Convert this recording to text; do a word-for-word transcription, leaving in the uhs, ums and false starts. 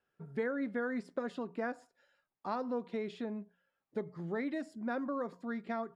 Very, very special guest on location, the greatest member of Three Count,